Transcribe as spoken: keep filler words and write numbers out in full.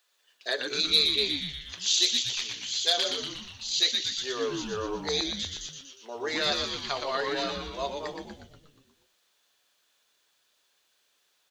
at eight eight eight, six two seven, six zero zero eight. Maria, how are you? Welcome.